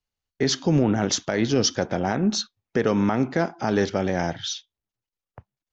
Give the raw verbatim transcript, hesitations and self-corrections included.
És comuna als Països Catalans però en manca a les Balears.